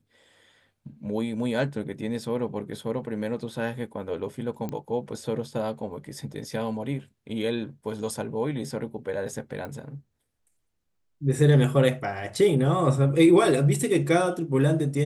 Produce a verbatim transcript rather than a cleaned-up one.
Muy, muy alto el que tiene Zoro, porque Zoro primero tú sabes que cuando Luffy lo convocó, pues Zoro estaba como que sentenciado a morir. Y él pues lo salvó y le hizo recuperar esa esperanza, ¿no? De ser el mejor espadachín, ¿no? O sea, e igual, viste que cada tripulante tiene